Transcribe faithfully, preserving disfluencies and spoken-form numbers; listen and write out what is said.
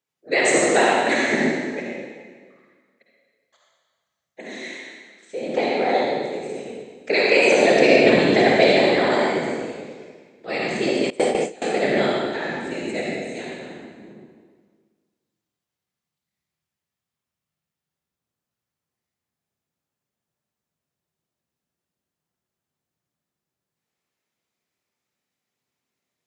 Me asusta. Sí, tal cual, sí, sí. Creo que eso es lo que nos interpela, ¿no? De decir, bueno, sí, es ciencia ficción, pero no tan ciencia ficción, ¿no?